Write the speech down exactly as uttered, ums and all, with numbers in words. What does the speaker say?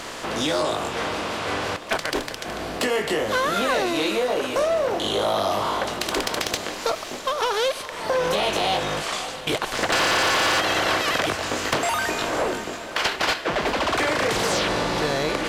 Ja. Keke. Ja, ja, ja, ja. Ja. Keke. Ja. Keke. Nee.